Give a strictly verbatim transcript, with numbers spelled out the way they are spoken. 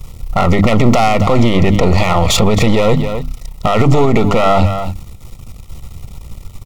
À, Việt Nam chúng ta có gì để tự hào so với thế giới? À, rất vui được uh,